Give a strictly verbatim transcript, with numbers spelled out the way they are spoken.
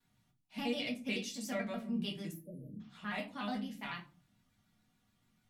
Hey, it's Paige DeSorbo from Giggly Squad. High quality fact